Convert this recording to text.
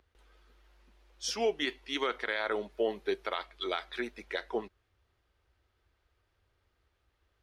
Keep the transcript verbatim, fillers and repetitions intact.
Suo obiettivo è creare un ponte tra la critica contemporanea